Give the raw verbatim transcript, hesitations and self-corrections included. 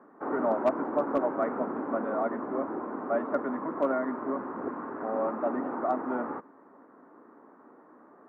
Genau, was jetzt konstant auch reinkommt, ist meine Agentur, weil ich habe ja eine Cold Calling Agentur und da lege ich für andere